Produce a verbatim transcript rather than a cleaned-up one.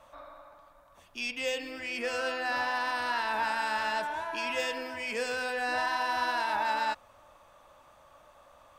You didn't realize, you didn't realize.